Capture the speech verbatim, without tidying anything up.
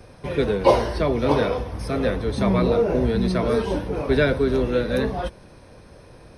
可能下午两点、三点就下班了，公务员就下班，回家以后就是哎。